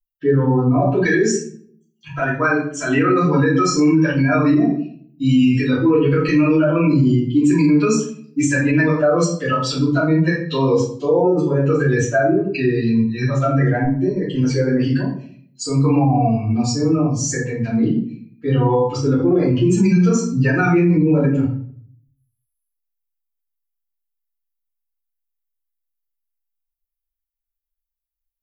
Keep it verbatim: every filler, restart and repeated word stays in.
Pero no, ¿tú crees? Tal cual, salieron los boletos un determinado día y te lo juro, yo creo que no duraron ni quince minutos y se habían agotados, pero absolutamente todos, todos los boletos del estadio, que es bastante grande aquí en la Ciudad de México, son como, no sé, unos setenta mil, pero pues te lo juro, en quince minutos ya no había ningún boleto.